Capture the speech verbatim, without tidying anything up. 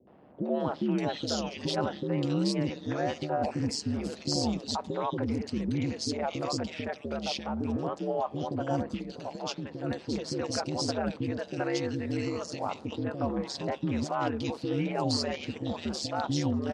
Com a sugestão que elas têm linhas de crédito oferecidas, a troca de recebíveis, que é a troca de cheque pré-datado do banco ou a conta garantida. Não posso esquecer que a conta garantida é treze vírgula quatro por cento ao mês. Equivale você ir ao médico consultar e o